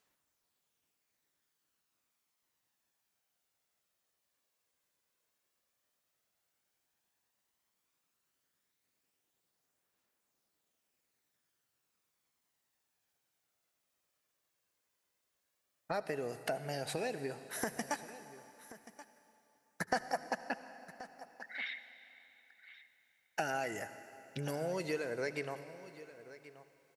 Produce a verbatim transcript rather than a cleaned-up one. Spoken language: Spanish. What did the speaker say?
Ah, pero está medio soberbio. Ah, ya. No, yo la verdad que no.